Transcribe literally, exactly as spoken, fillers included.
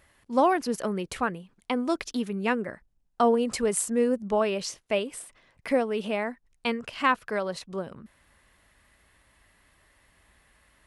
Lawrence was only twenty, and looked even younger, owing to his smooth, boyish face, curly hair, and half-girlish bloom.